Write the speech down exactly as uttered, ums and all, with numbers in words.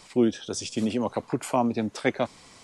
früht, dass ich die nicht immer kaputt fahre mit dem Trecker.